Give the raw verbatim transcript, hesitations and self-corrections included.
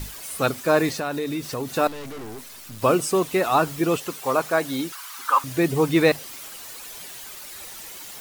ಸರ್ಕಾರಿ ಶಾಲೆಯಲ್ಲಿ ಶೌಚಾಲಯಗಳು ಬಳಸೋಕೆ ಆಗ್ದಿರೋಷ್ಟು ಕೊಳಕಾಗಿ ಗಬ್ಬೆದ್ದು ಹೋಗಿವೆ.